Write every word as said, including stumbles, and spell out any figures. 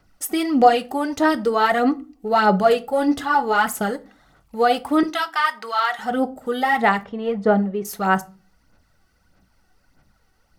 Stein वैकुण्ठद्वारम वा वैकुण्ठवासल, वैकुण्ठका द्वारहरू खुल्ला राखिने जनविश्वास।